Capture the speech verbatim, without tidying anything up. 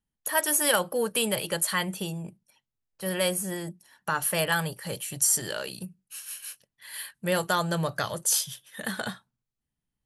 它就是有固定的一个餐厅，就是类似buffet让你可以去吃而已，没有到那么高级。